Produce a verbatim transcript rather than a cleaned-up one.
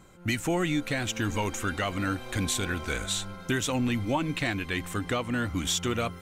Before you cast your vote for governor, consider this. There's only one candidate for governor who stood up